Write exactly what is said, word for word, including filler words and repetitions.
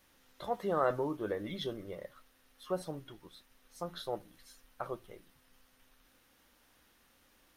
trente et un hameau de la Lijonnière, soixante-douze, cinq cent dix à Requeil